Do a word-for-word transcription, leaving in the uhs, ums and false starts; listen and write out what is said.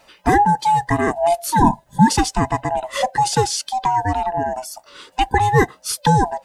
第二球から熱を放射して温める輻射式と呼ばれるものです。で、これはストーブ